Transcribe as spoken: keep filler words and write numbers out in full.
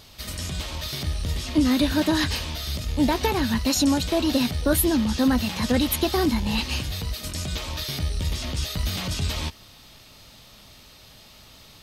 なるほど。だから私も一人でボスの元までたどり着けたんだね。